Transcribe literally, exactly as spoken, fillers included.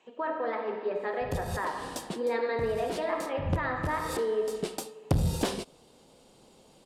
El cuerpo las empieza a rechazar y la manera en que las rechaza es